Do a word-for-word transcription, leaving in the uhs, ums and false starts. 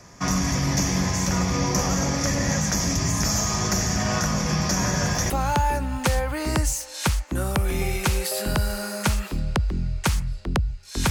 There is no reason